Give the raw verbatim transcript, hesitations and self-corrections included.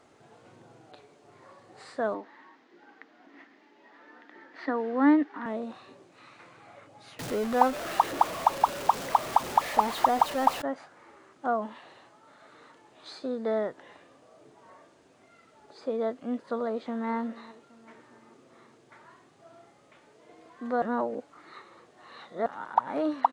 So, so when I speed up, fast, fast, fast, fast. Oh, see that? See that installation, man? But no, I.